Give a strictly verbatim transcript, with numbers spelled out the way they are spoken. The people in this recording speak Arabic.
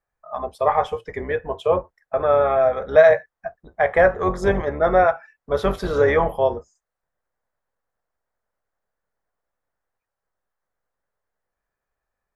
انا بصراحه شفت كميه ماتشات، انا لا اكاد اجزم ان انا ما شفتش زيهم خالص.